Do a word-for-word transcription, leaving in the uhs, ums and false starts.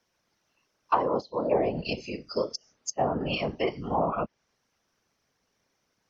I was wondering if you could tell me a bit more